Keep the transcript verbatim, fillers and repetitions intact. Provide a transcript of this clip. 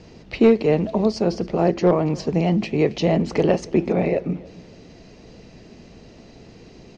Pugin also supplied drawings for the entry of James Gillespie Graham.